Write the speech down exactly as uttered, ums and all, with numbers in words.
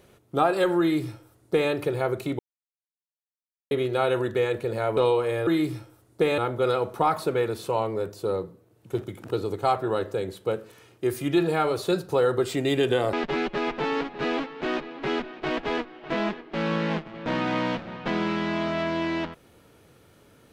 Not every band can have a keyboard. Maybe not every band can have. So, and every band, I'm going to approximate a song that's uh, because of the copyright things. But if you didn't have a synth player, but you needed a